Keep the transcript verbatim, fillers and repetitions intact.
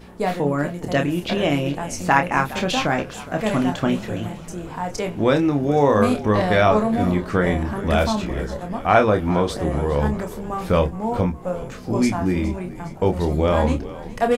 for the W G A SAG-AFTRA strikes of twenty twenty-three. When the war broke out in Ukraine last year, I, like most of the world, felt completely overwhelmed